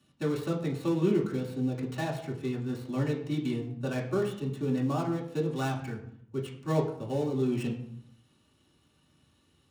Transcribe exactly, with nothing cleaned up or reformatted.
There was something so ludicrous in the catastrophe of this learned Theban that I burst into an immoderate fit of laughter, which broke the whole illusion.